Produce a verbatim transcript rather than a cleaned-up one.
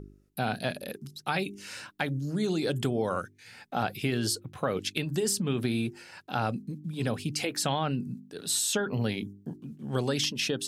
Uh, I I really adore uh, his approach. In this movie, um, you know, he takes on certainly relationships